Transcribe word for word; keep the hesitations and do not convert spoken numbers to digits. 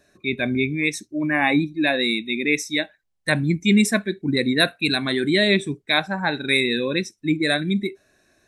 que también es una isla de, de Grecia, también tiene esa peculiaridad que la mayoría de sus casas alrededores literalmente